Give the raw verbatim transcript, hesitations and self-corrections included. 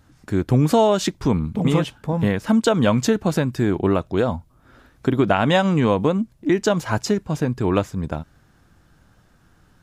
그 동서식품이 동서식품? 예, 삼 점 영칠 퍼센트 올랐고요. 그리고 남양유업은 일 점 사칠 퍼센트 올랐습니다.